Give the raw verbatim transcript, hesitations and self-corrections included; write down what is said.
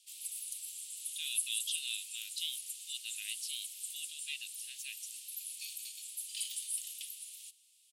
这导致了马基获得埃及欧洲杯的参赛资格。